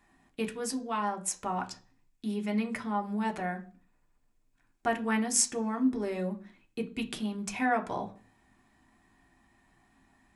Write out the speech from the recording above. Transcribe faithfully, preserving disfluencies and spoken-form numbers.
It was a wild spot, even in calm weather. But when a storm blew, it became terrible.